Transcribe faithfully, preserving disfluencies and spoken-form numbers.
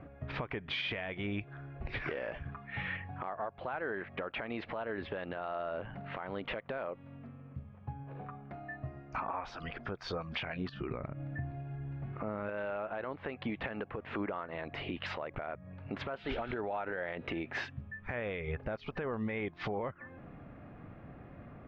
Fucking Shaggy. Yeah. Our, our platter, our Chinese platter has been uh, finally checked out. Awesome. You can put some Chinese food on it. Uh, I don't think you tend to put food on antiques like that. Especially underwater antiques. Hey, that's what they were made for.